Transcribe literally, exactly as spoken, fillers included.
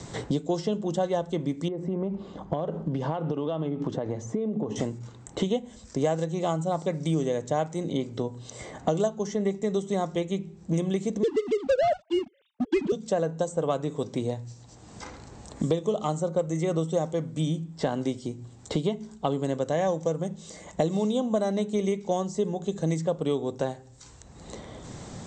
ये क्वेश्चन पूछा गया आपके बीपीएससी में और बिहार दरोगा में भी पूछा गया, सेम क्वेश्चन, ठीक है। तो याद रखिएगा आंसर आपका डी हो जाएगा, चार तीन एक दो। अगला क्वेश्चन देखते हैं दोस्तों यहाँ पे कि निम्नलिखित में विद्युत चालकता सर्वाधिक होती है। बिल्कुल आंसर कर दीजिएगा दोस्तों यहाँ पे बी चांदी की, ठीक है। अभी मैंने बताया ऊपर में। एल्युमिनियम बनाने के लिए कौन से मुख्य खनिज का प्रयोग होता है?